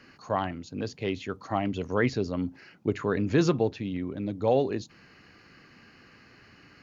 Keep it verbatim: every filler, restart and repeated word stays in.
crimes. In this case, your crimes of racism, which were invisible to you. And the goal is